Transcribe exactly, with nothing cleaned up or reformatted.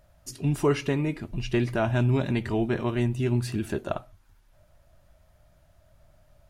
ist unvollständig und stellt daher nur eine grobe Orientierungshilfe dar.